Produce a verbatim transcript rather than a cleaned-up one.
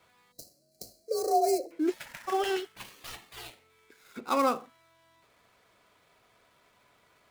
Lo robé. Lo robé. Vámonos.